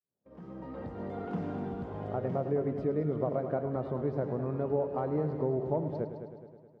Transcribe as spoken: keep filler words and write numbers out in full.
Además, Leo Biccioli nos va a arrancar una sonrisa con un nuevo Aliens Go Home.